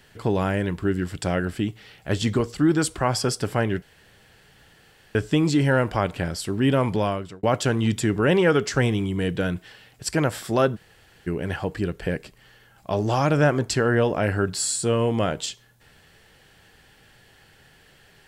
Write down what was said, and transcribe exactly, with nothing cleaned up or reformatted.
Collide and improve your photography. As you go through this process to find your the things you hear on podcasts or read on blogs or watch on YouTube or any other training you may have done, it's going to flood you and help you to pick. A lot of that material I heard so much.